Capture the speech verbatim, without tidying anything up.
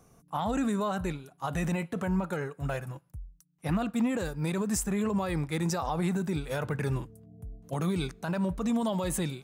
ആ ഒരു വിവാഹത്തിൽ അദ്ദേഹത്തിന് എട്ട് പെൺമക്കൾ ഉണ്ടായിരുന്നു. എന്നാൽ പിന്നീട് നിരവധി സ്ത്രീകളുമായും ഗെരിഞ്ച അവിഹിതത്തിൽ ഏർപ്പെട്ടിരുന്നു. ഒടുവിൽ തന്റെ മുപ്പത്തിമൂന്നാം വയസ്സിൽ